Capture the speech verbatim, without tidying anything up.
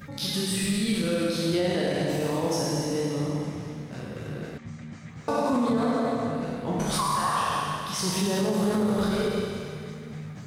Qui te suivent, qui viennent à des conférences, à des événements. Euh, combien, en pourcentage, qui sont finalement vraiment prêts